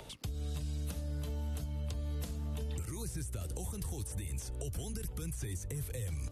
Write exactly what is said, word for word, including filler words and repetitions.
Roosterstad Oggendgodsdienst op honderd punt ses F M.